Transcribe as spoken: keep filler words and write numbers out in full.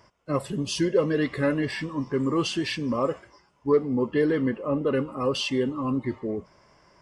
Auf dem südamerikanischen und dem russischen Markt wurden Modelle mit anderem Aussehen angeboten.